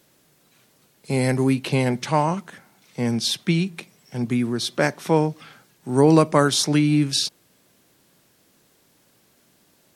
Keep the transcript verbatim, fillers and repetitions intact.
And we can talk and speak and be respectful, roll up our sleeves,